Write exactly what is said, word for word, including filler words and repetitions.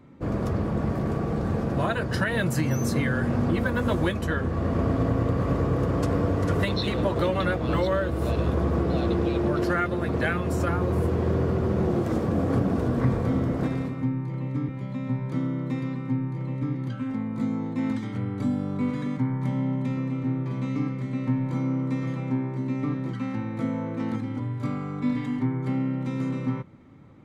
A lot of transients here, even in the winter. I think people going up north or traveling down south.